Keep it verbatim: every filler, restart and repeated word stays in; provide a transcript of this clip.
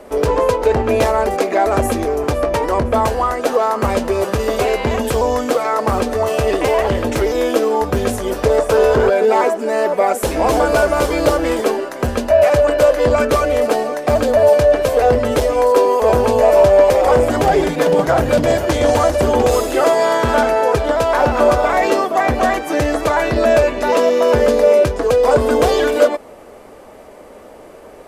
Take me around the galaxy. Number one, you are my baby. Two, you are my queen. Three, you be simple. When I never see. All my life I be loving you. Every day be like honeymoon. Anyone tell me oh. That's the way you do. Cause they make me want to hold your hand. I go buy you five points, my lady. That's the way you do.